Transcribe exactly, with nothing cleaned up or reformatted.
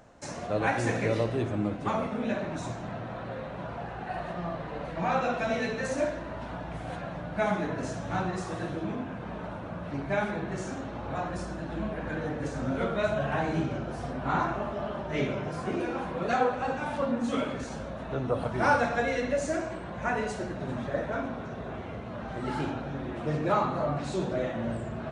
يا لطيف المرتبة ما بيقول لك انه سكر. وهذا قليل الدسم كامل الدسم، هذا نسبة الدهون في كامل الدسم وهذا نسبة الدهون في قليل الدسم، العبة العائلية. ها؟ ايوه ولو الافضل من نوع الدسم. هذا قليل الدسم، هذه نسبة الدهون شايفها؟ اللي فيه بالجرام ترى محسوبة يعني